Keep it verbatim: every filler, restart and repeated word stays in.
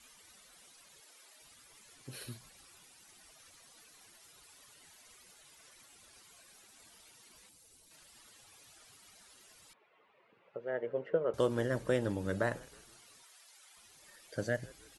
Thật ra thì hôm trước là tôi mới làm quen được một người bạn. Thật ra thì